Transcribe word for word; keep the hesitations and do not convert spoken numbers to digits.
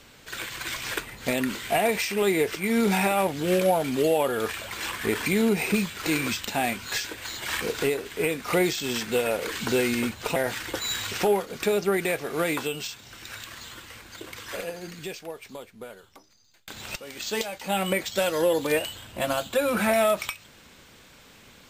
And actually, if you have warm water, if you heat these tanks, it increases the the for two or three different reasons. It just works much better. So you see, I kind of mixed that a little bit, and I do have